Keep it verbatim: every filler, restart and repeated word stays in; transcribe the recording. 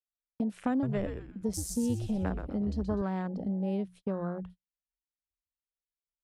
In front of it, the sea came up into the land and made a fjord.